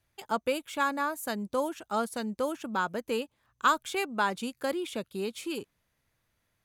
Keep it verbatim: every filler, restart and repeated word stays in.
અપેક્ષાના સંતોષ અસંતોષ બાબતે આક્ષેપબાજી કરી શકીએ છીએ.